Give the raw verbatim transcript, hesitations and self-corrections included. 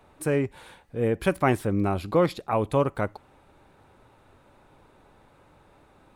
Przed Państwem nasz gość, autorka